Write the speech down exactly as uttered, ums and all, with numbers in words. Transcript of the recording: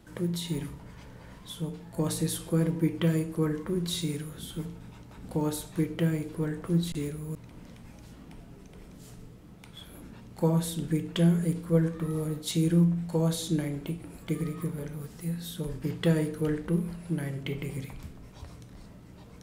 to zero. So cos square beta equal to zero. So cos beta equal to zero. So cos beta equal to zero cos ninety degree की value होती है. So beta equal to ninety degree.